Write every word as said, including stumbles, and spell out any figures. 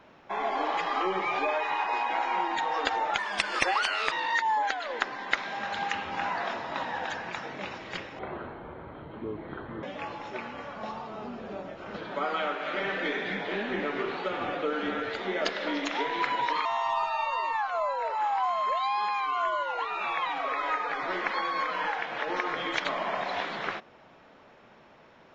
Finally, our champion, entry number seven thirty, C F C.